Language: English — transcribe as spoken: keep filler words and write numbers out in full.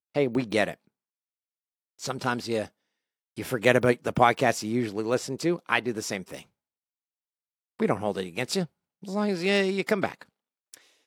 hey, we get it. Sometimes you, you forget about the podcast you usually listen to. I do the same thing. We don't hold it against you as long as you, you come back.